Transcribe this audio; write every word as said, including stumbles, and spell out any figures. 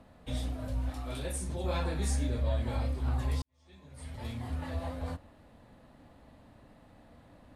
Bei der letzten Probe hat er Whisky dabei gehabt, um nicht Stimmung zu bringen.